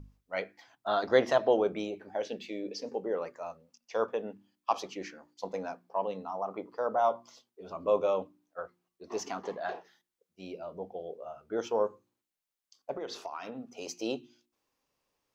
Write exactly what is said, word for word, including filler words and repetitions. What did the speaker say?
right? Uh, a great example would be a comparison to a simple beer like um, Terrapin Hops Executioner, something that probably not a lot of people care about. It was on BOGO, or it was discounted at the uh, local uh, beer store. That beer is fine, tasty.